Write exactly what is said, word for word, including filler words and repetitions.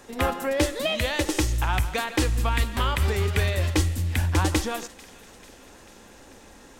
Yes, I've got to find my baby. I just